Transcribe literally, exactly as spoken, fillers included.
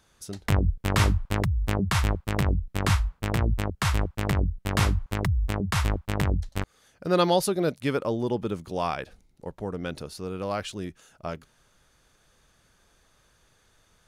Listen. And then I'm also going to give it a little bit of glide or portamento so that it'll actually uh,